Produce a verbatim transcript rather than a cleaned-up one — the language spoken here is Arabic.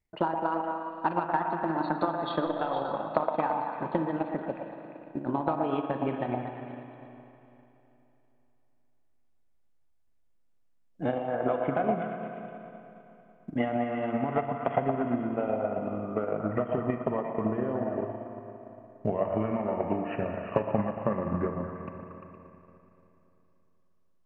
اطلع اطلع اربع ساعات مثلا عشان تقعد في الشروق او تقعد ساعه وتنزل نفس الفكره. الموضوع بيفرق جدا يعني. آه، لو في تلج يعني مرة كنت حاجز ال- ال- الرحلة دي تبع الكلية و... وأهلنا مرضوش يعني خافوا إن إحنا نتجمع.